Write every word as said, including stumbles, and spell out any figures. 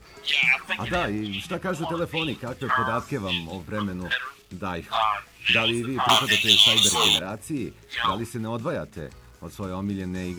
A da, i šta kažu telefoni, kakve podatke vam o vremenu daju? Da li vi pripadate cyber generaciji? Da li se ne odvajate od svoje omiljene igre?